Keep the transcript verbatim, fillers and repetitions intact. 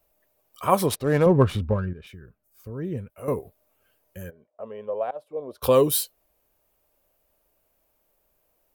Hustle's three and oh versus Barney this year. three and oh. And, I mean, the last one was close.